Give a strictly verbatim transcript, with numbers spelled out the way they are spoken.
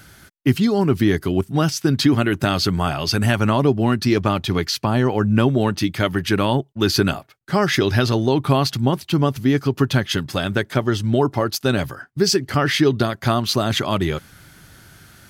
If you own a vehicle with less than two hundred thousand miles and have an auto warranty about to expire or no warranty coverage at all, listen up. CarShield has a low-cost month-to-month vehicle protection plan that covers more parts than ever. Visit carshield dot com slash audio.